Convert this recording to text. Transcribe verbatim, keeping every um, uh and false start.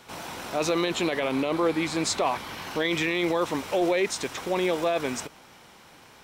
As I mentioned, I got a number of these in stock, ranging anywhere from oh eights to twenty elevens.